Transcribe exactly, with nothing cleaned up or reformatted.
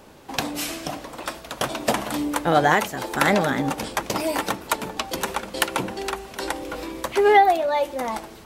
Oh, that's a fun one. I really like that.